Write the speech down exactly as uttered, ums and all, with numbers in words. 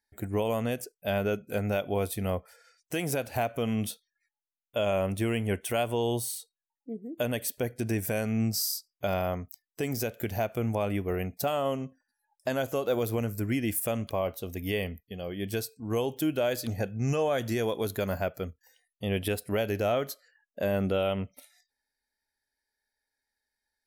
could roll on it, and that and that was, you know, things that happened um, during your travels, mm-hmm. unexpected events, um, things that could happen while you were in town. And I thought that was one of the really fun parts of the game. You know, you just rolled two dice and you had no idea what was going to happen. You know, just read it out. And um,